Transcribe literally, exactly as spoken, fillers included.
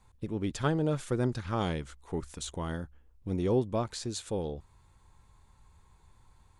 "It will be time enough for them to hive," quoth the squire, "when the old box is full."